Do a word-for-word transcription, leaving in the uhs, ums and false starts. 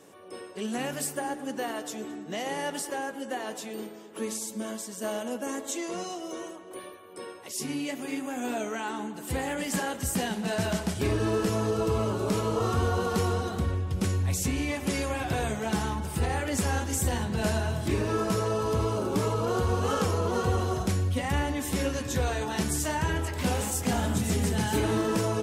It'll never start without you, never start without you. Christmas is all about you. I see everywhere around the fairies of December. You, I see everywhere around the fairies of December. You, can you feel the joy when Santa Claus is coming to town?